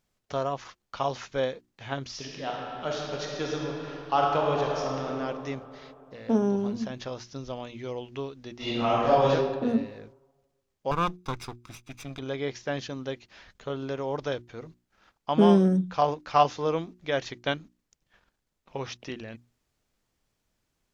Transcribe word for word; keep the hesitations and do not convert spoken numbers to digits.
taraf kalf ve hamstring, ya aş- açıkçası bu arka bacak sana önerdiğim, e, bu hani Hmm. sen çalıştığın zaman yoruldu dediğin arka bacak, Hı. e, orada da çok güçlü çünkü leg extension'daki curl'leri orada yapıyorum. Ama Hmm. kal kalflarım gerçekten hoş değil yani.